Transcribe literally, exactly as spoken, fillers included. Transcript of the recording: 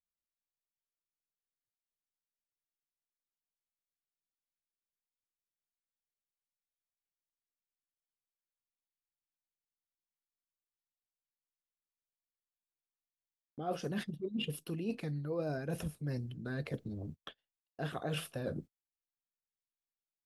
ما اعرفش، انا اخر فيلم شفته ليه كان اللي هو راث اوف مان، ده كان اخر حاجه شفتها له.